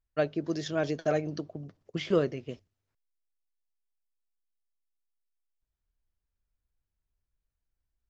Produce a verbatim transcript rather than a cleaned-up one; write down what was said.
আমরা কি পজিশনে আছি তারা কিন্তু খুব খুশি হয় দেখে।